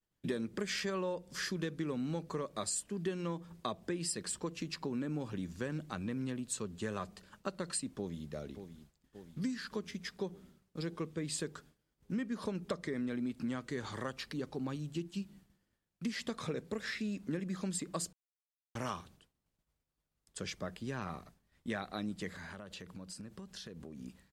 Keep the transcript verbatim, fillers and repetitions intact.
Den pršelo, všude bylo mokro a studeno a Pejsek s kočičkou nemohli ven a neměli co dělat a tak si povídali. Víš, kočičko, řekl Pejsek, my bychom také měli mít nějaké hračky, jako mají děti. Když takhle prší, měli bychom si aspoň hrát. Což pak já, já ani těch hraček moc nepotřebuji,